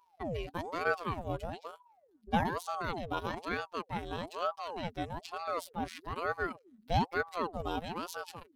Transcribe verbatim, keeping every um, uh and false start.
અંદાજ લેવો જોઈએ. ઘણા સમયની બહાર જવાથી પહેલા જો તમે તેનો છલ્લો સ્પર્શ કર્યો હોય તો કબજો ગુમાવી બેસે છે.